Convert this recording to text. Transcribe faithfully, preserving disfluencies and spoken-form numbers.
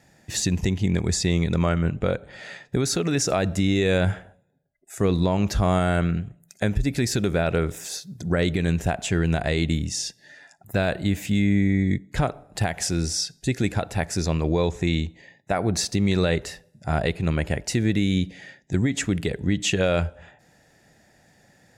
in thinking that we're seeing at the moment. But there was sort of this idea for a long time, and particularly sort of out of Reagan and Thatcher in the eighties, that if you cut taxes, particularly cut taxes on the wealthy, that would stimulate uh, economic activity. The rich would get richer.